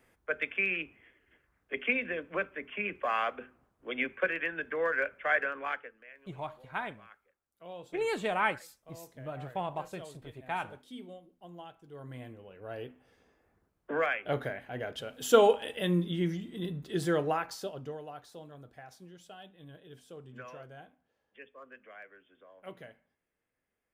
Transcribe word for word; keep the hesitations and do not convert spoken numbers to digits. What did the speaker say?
But the key, the key the, with the key fob, when you put it in the door to try to unlock it manually. E Horkheim? Oh, so em linhas gerais, oh, okay, de right. forma bastante simplificada. So the key won't unlock the door manually, right? Right. Okay, I gotcha. So, and you is there a lock, a door lock cylinder on the passenger side? And if so, did you no, try that? Just on the driver's is all. Okay.